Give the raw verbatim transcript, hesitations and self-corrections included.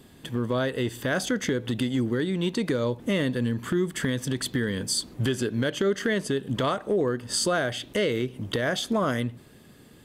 to provide a faster trip to get you where you need to go and an improved transit experience. Visit metrotransit dot org slash A dash line